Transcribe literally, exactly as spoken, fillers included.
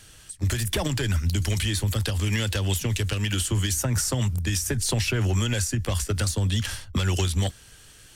Une petite quarantaine de pompiers sont intervenus, intervention qui a permis de sauver cinq cents des sept cents chèvres menacées par cet incendie. Malheureusement,